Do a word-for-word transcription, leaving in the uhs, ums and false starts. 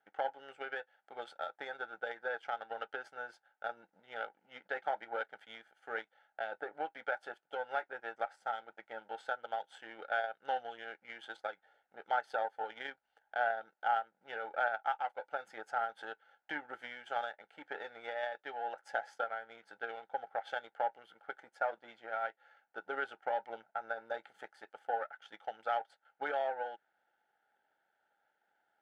problems with it, because at the end of the day they're trying to run a business, and you know you, they can't be working for you for free. Uh, it would be better if done like they did last time with the gimbal, send them out to uh, normal users like myself or you, um, and you know uh, I've got plenty of time to do reviews on it and keep it in the air, do all the tests that I need to do, and come across any problems and quickly tell D J I that there is a problem, and then they can fix it before it actually comes out. We are all